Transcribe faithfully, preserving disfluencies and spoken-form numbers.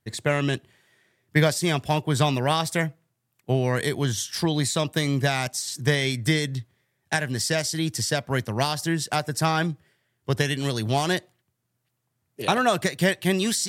experiment because C M Punk was on the roster, or it was truly something that they did out of necessity to separate the rosters at the time, but they didn't really want it. Yeah. I don't know. Can, can, can you see